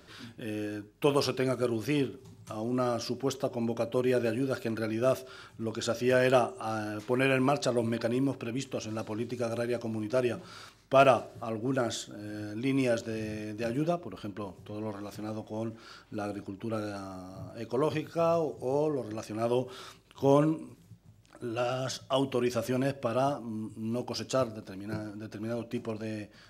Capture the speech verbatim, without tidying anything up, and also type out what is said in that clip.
eh, todo se tenga que reducir a una supuesta convocatoria de ayudas que en realidad lo que se hacía era eh, poner en marcha los mecanismos previstos en la política agraria comunitaria para algunas eh, líneas de, de ayuda, por ejemplo, todo lo relacionado con la agricultura ecológica o, o lo relacionado con las autorizaciones para no cosechar determinado, determinados tipos de,